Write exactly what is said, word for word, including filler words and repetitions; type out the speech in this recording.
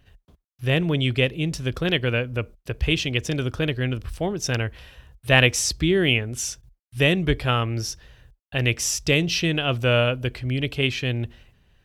then when you get into the clinic, or the, the, the patient gets into the clinic or into the performance center, that experience then becomes an extension of the, the communication